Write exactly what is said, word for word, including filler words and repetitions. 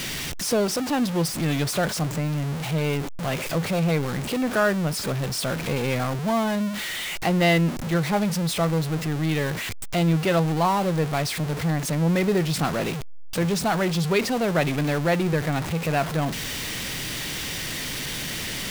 So sometimes we'll, you know, you'll start something and, hey, like, okay, hey, we're in kindergarten, let's go ahead and start A A R one, and then you're having some struggles with your reader, and you'll get a lot of advice from the parents saying, well, maybe they're just not ready. They're just not ready. Just wait till they're ready. When they're ready, they're going to pick it up. Don't